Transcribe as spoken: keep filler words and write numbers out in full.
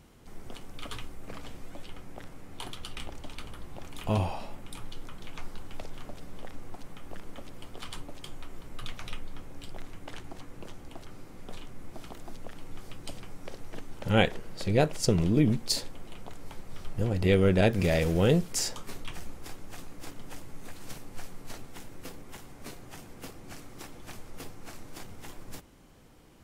Oh. Alright, so we got some loot. No idea where that guy went.